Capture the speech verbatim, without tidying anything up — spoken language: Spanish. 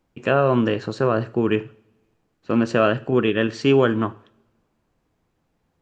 donde eso se va a descubrir, donde se va a descubrir el sí o el no.